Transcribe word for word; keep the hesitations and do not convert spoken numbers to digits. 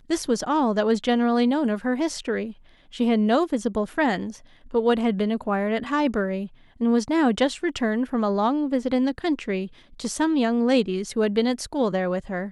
This was all that was generally known of her history. She had no visible friends but what had been acquired at Highbury, and was now just returned from a long visit in the country to some young ladies who had been at school there with her.